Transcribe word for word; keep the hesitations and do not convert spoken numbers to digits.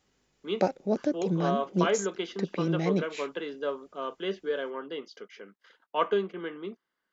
Means But water four, uh, demand five needs to locations be from the program managed. counter is the uh, place where I want the instruction. Auto increment means